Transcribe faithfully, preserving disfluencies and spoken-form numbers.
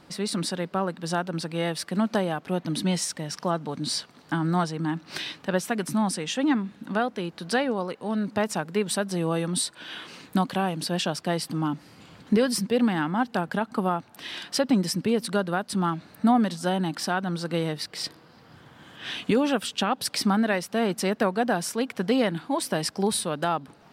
Visums arī palika bez Ādama Zagievska, nu tajā, protams, miesiskajās klātbūtnes um, nozīmē. Tāpēc tagad es nolasīšu viņam veltītu dzejoli un pēcāk divus atdzīvojumus no krājuma Svešā skaistumā. divdesmit pirmajā martā Krakovā, septiņdesmit piecu gadu vecumā, nomirst dzejnieks Ādams Zagajevskis. Jūžafs Čapskis man reiz teica, ja tev gadās slikta diena, uztais kluso dabu.